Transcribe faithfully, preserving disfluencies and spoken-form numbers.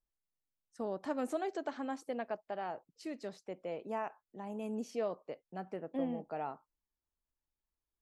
そう、多分その人と話してなかったら躊躇してて、いや、来年にしようってなってたと思うから、